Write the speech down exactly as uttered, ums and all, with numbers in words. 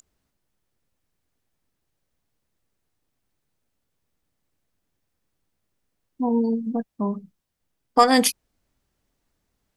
어, 맞죠. 저는